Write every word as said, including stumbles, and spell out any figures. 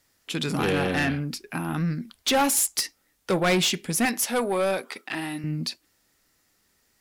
designer, yeah. and um, just the way she presents her work and